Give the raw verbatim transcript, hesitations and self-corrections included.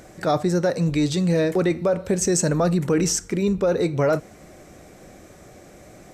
काफ़ी ज़्यादा इंगेजिंग है और एक बार फिर से सिनेमा की बड़ी स्क्रीन पर एक बड़ा